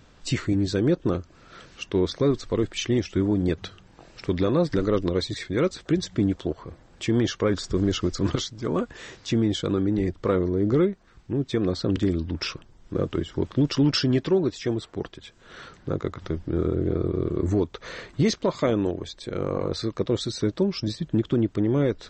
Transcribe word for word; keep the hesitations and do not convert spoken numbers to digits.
тихо и незаметно, что складывается порой впечатление, что его нет. Что для нас, для граждан Российской Федерации, в принципе, неплохо. Чем меньше правительство вмешивается в наши дела, чем меньше оно меняет правила игры, ну, тем на самом деле лучше. Да, то есть вот лучше, лучше не трогать, чем испортить. Да, как это, э, вот. Есть плохая новость, э, которая состоит в том, что действительно никто не понимает,